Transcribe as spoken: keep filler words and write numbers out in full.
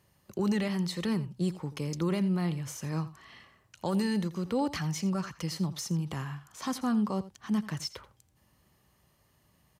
오늘의 한 줄은 이 곡의 노랫말이었어요. 어느 누구도 당신과 같을 순 없습니다. 사소한 것 하나까지도.